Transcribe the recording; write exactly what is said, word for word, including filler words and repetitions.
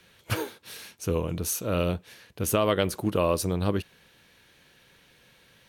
So, und das, äh, das sah aber ganz gut aus. Und dann habe ich